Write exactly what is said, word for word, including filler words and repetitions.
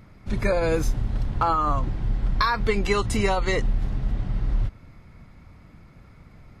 because um, I've been guilty of it.